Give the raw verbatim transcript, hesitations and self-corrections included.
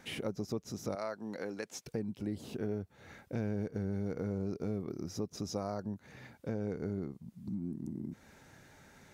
also sozusagen äh, letztendlich äh, äh, äh, sozusagen äh,